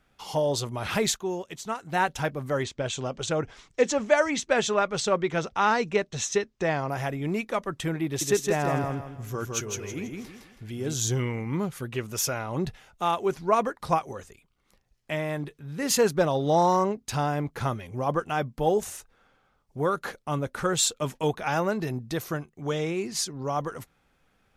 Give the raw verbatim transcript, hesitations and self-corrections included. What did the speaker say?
halls of my high school. It's not that type of very special episode. It's a very special episode because I get to sit down. I had a unique opportunity to, to sit, sit down, down virtually, virtually via Zoom, forgive the sound, uh, with Robert Clotworthy. And this has been a long time coming. Robert and I both work on The Curse of Oak Island in different ways. Robert, of